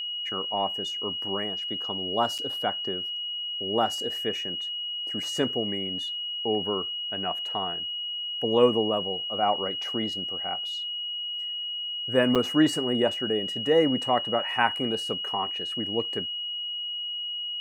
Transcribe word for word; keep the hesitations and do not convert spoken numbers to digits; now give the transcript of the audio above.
your office or branch become less effective, less efficient through simple means over enough time, below the level of outright treason perhaps. Then most recently, yesterday and today, we talked about hacking the subconscious. We looked at